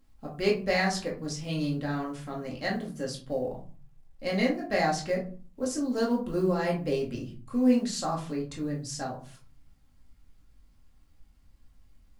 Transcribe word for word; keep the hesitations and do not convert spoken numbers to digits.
A big basket was hanging down from the end of this pole, and in the basket was a little blue-eyed baby cooing softly to himself.